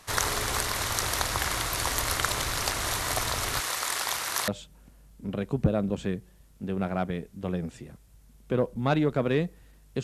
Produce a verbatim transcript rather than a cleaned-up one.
recuperándose de una grave dolencia. Pero Mario Cabré es